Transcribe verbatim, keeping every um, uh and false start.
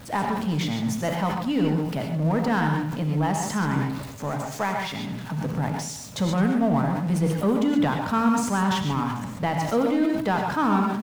applications that help you get more done in less time for a fraction of the price. To learn more, visit odoo dot com slash moth. That's odoo dot com